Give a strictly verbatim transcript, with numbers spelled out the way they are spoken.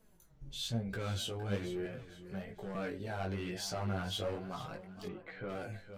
圣歌是位于美国亚利桑那州马里科